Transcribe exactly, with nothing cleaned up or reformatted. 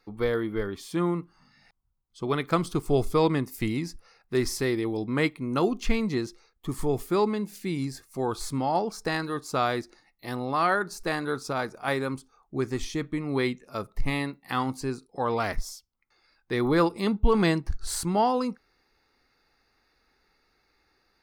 very, very soon. So when it comes to fulfillment fees, they say they will make no changes to fulfillment fees for small standard size and large standard size items with a shipping weight of ten ounces or less. They will implement small